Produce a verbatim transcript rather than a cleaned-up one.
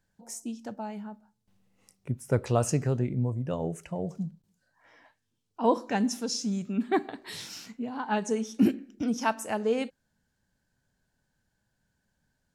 die ich dabei habe. Gibt es da Klassiker, die immer wieder auftauchen? Auch ganz verschieden. Ja, also ich, ich habe es erlebt.